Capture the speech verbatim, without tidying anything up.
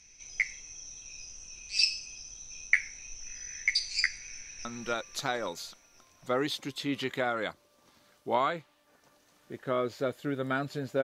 And uh, tails, very strategic area. Why? Because uh, through the mountains there